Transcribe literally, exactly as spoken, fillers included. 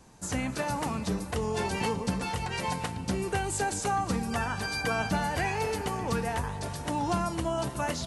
Sempre aonde eu vou, dança, sol e mar, guardarei no olhar, o amor faz